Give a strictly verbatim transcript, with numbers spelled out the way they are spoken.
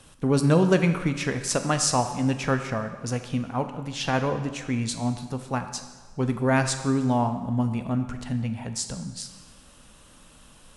There was no living creature except myself in the churchyard as I came out of the shadow of the trees onto the flat, where the grass grew long among the unpretending headstones.